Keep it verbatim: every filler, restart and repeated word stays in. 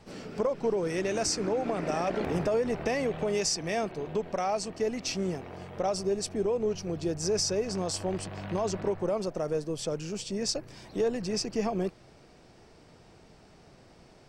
Procurou ele, ele assinou o mandado, então ele tem o conhecimento do prazo que ele tinha. O prazo dele expirou no último dia dezesseis, nós, fomos, nós o procuramos através do oficial de justiça e ele disse que realmente